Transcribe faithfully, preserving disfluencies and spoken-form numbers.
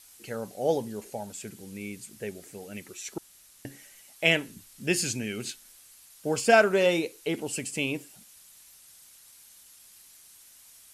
care of all of your pharmaceutical needs. They will fill any prescription. And this is news. For Saturday, April sixteenth,